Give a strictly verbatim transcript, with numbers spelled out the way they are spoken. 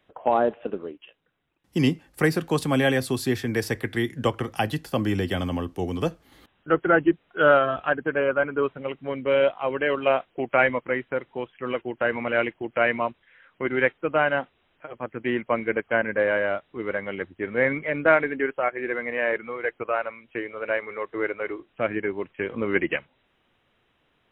required for the region. ഇനി ഫ്രൈസർ cost Malayali അസോസിയേഷന്റെ secretary doctor Ajith തമ്പിയിലേക്കാണ് നമ്മൾ പോകുന്നത്. ഡോക്ടർ അജിത്, അടുത്തിടെ ഏതാനും ദിവസങ്ങൾക്ക് മുൻപ് അവിടെയുള്ള കൂട്ടായ്മ, ഫ്രൈസർ കോസ്റ്റിലുള്ള കൂട്ടായ്മ, മലയാളി കൂട്ടായ്മ ഒരു രക്തദാന പദ്ധതിയിൽ പങ്കെടുക്കാനിടയായ വിവരങ്ങൾ ലഭിച്ചിരുന്നു. എന്താണ് ഇതിന്റെ ഒരു സാഹചര്യം? എങ്ങനെയായിരുന്നു രക്തദാനം ചെയ്യുന്നതിനായി മുന്നോട്ട് വരുന്ന ഒരു സാഹചര്യത്തെ കുറിച്ച് ഒന്ന് വിവരിക്കാം.